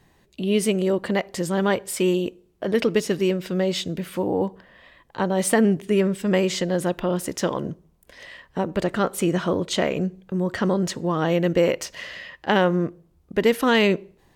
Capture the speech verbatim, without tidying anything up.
using your connectors, I might see a little bit of the information before, and I send the information as I pass it on. Uh, but I can't see the whole chain, and we'll come on to why in a bit. Um, but if I